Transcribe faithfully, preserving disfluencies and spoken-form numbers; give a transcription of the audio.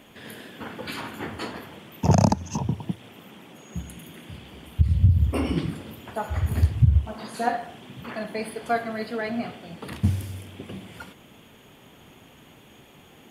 Doctor, once you're set, you're going to face the clerk and raise your right hand, please.